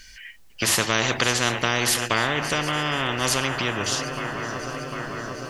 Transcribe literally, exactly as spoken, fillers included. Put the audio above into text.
Que você vai representar a Esparta na, nas Olimpíadas.